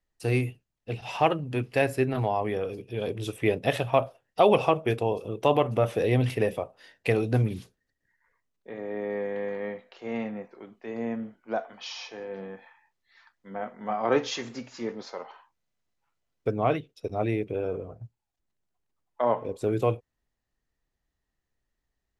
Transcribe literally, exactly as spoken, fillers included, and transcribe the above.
زي الحرب بتاعت سيدنا معاوية ابن سفيان، آخر حرب، أول حرب يعتبر بقى في أيام الخلافة، كان قدام مين؟ آه، كانت قدام، لا مش آه، ما ما قريتش في دي كتير بصراحة. سيدنا علي، سيدنا علي ب- اه. بن أبي طالب.